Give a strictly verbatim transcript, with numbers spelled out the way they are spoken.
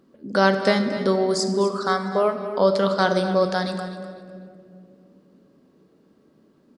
Garten du Burghamburg, otro jardín botánico.